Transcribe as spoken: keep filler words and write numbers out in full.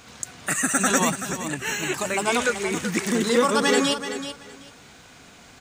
Liver kami ng ngit.